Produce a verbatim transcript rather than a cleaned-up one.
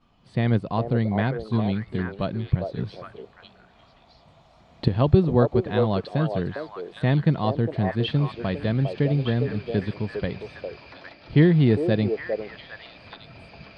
Sam is authoring map zooming through button presses. To help his work with analog sensors, Sam can author transitions by demonstrating them in physical space. Here he is setting